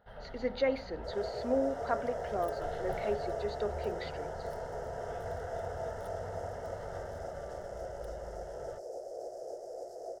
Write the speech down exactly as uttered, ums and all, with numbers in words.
is adjacent to a small public plaza located just off King Street.